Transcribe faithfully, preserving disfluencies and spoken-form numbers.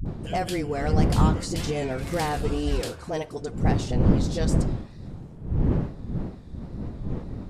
everywhere, like oxygen or gravity or clinical depression. He's just